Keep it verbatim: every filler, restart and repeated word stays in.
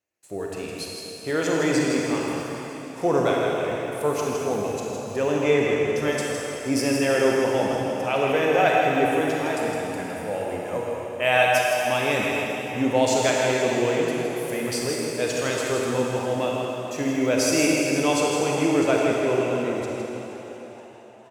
Four teams. Here is a reason to be confident. Quarterback play, first and foremost. Dylan Gabriel, the transfer. He's in there at Oklahoma. Tyler Van Dyke can be a fringe Heisman contender for all we know at Miami. You've also got Caleb Williams, famously, has transferred from Oklahoma to U S C. And then also Quinn Ewers, I think, will